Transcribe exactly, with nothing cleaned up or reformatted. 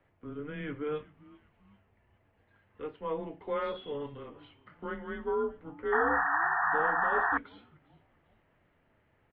But in any event, that's my little class on uh, spring reverb repair diagnostics.